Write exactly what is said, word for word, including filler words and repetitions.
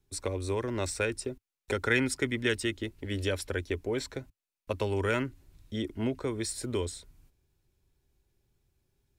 Поиска обзора на сайте Кокрейновской библиотеки, введя в строке поиска Аталурен и муковисцидоз.